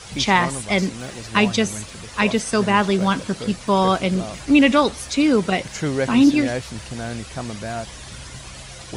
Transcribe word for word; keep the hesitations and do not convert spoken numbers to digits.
chess. And I just, I just so badly want for people, and I mean adults too, but true reconciliation can only come about